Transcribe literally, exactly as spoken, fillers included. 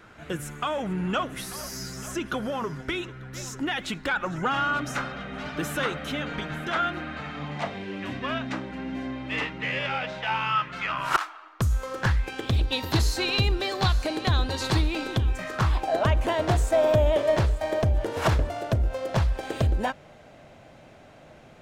It's oh no, Seeker wanna beat, Snatcher got the rhymes. They say it can't be done. You know what? They are champions. If you see me walking down the street, like I said.